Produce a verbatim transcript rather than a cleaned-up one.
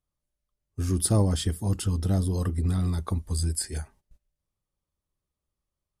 "Rzucała się w oczy od razu oryginalna kompozycja."